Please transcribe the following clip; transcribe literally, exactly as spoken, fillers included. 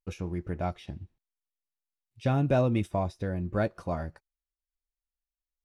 social reproduction. John Bellamy Foster and Brett Clark